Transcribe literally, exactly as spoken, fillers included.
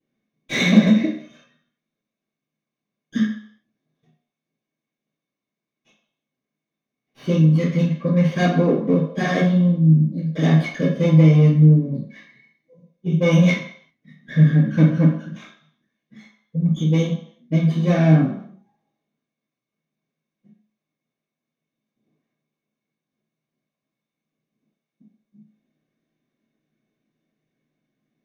Sim, já tem que começar a bo- botar em, em prática essa ideia do que vem. Ano que vem a gente já.